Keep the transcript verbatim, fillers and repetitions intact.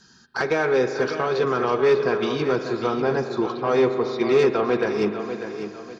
اگر به استخراج منابع طبیعی و سوزاندن سوخت‌های فسیلی ادامه دهیم.